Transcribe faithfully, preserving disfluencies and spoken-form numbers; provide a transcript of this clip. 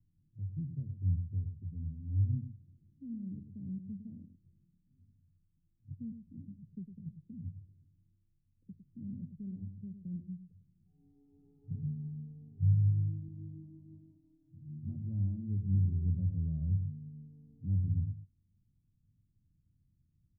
A few questions first, if you don't mind. I know you're trying to help. Please, two questions. It's one of your laptop and... Not wrong with Missus Rebecca Wise. Nothing.